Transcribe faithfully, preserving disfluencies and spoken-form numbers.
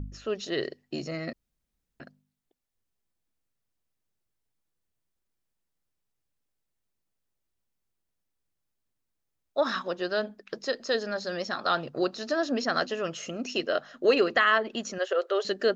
素质已经哇，我觉得这这真的是没想到你，我就真的是没想到这种群体的，我以为大家疫情的时候都是各